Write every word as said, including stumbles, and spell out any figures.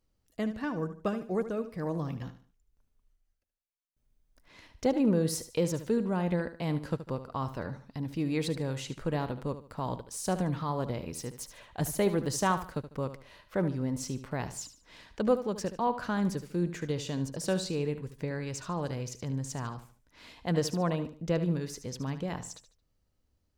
and powered by OrthoCarolina. Debbie Moose is a food writer and cookbook author, and a few years ago she put out a book called Southern Holidays. It's a Savor the South cookbook from U N C Press. The book looks at all kinds of food traditions associated with various holidays in the South. And this morning, Debbie Moose is my guest.